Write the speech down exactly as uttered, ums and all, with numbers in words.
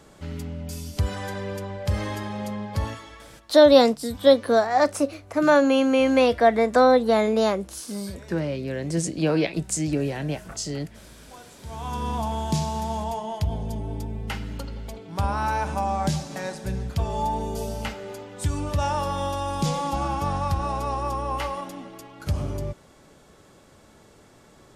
这两只最可爱，而且他们明明每个人都养两只。对，有人就是有养一只，有养两只。